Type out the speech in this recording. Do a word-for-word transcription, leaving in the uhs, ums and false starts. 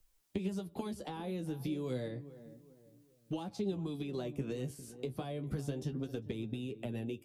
Because of course I, as a viewer, watching a movie like this, if I am presented with a baby and any